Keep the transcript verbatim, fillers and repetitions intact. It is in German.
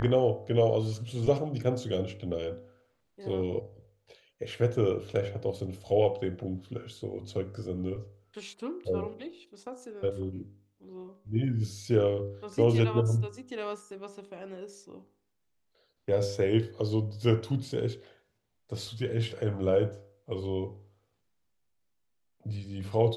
Genau, genau. Also es gibt so Sachen, die kannst du gar nicht denyen. Ja, So, ja, ich wette, vielleicht hat auch seine Frau ab dem Punkt vielleicht so Zeug gesendet. bestimmt, warum nicht? Was hat sie denn von? Ähm, So. nee, das ist ja, Da genau, sieht sie hat jeder, ja, was, da sieht jeder, was, was er für einer ist. So. ja, safe. Also der tut's ja echt, das tut ja echt einem leid. Also die, die Frau